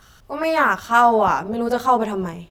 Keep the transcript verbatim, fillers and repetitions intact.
ก็ไม่อยากเข้าอ่ะไม่รู้จะเข้าไปทำไม